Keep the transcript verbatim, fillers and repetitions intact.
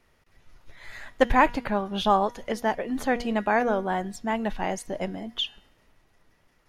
The practical result is that inserting a Barlow lens magnifies the image.